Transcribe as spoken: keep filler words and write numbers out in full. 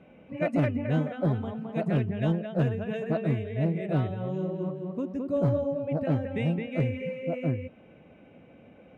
अमन का झंडा हर घर में लहराओ, खुद को मिटा देंगे।